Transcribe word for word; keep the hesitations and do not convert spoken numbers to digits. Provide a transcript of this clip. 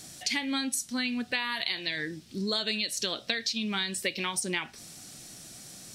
ten months playing with that and they're loving it still at thirteen months. They can also now